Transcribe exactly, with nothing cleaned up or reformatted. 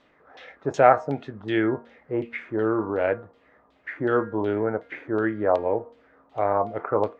Just ask them to do a pure red, pure blue, and a pure yellow um, acrylic